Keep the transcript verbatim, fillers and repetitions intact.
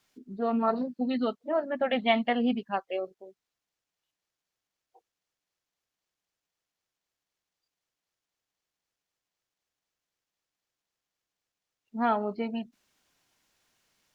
जो normal movies होती है उनमें थोड़े जेंटल ही दिखाते हैं उनको। हाँ मुझे भी।